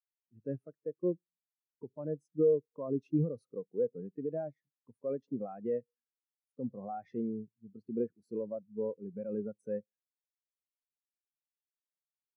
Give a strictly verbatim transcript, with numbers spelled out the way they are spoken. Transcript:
že to je fakt jako kopanec do koaličního rozkroku. Je to, že ty vydáš v koaliční vládě v tom prohlášení, že prostě budeš usilovat o liberalizaci